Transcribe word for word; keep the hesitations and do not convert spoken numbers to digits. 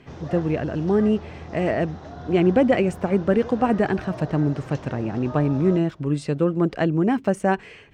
الدوري الألماني يعني بدأ يستعيد بريقه بعد أن خفت منذ فترة، يعني بايرن ميونخ، بروسيا دورتموند، المنافسة